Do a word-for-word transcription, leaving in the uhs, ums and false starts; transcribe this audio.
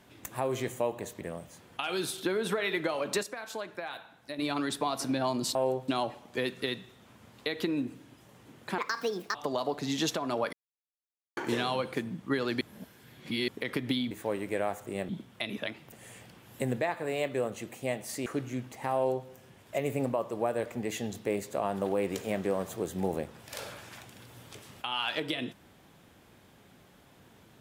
How was your focus, Peter Lentz? I was, I was ready to go. A dispatch like that, any unresponsive mail in the oh. no, it, it, it can kind of up the, up the level because you just don't know what you're, you know, it could really be, it could be before you get off the ambulance. Anything. In the back of the ambulance, you can't see. Could you tell anything about the weather conditions based on the way the ambulance was moving? Uh, again.